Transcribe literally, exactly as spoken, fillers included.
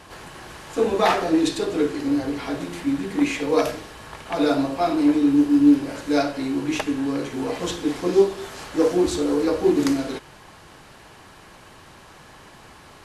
ثم بعد أن يستطرق لنا الحديث في ذكر الشواهد على مقام أمير المؤمنين الأخلاقي وبشر الوجه وحسن الخلق يقول صلى الله عليه وسلم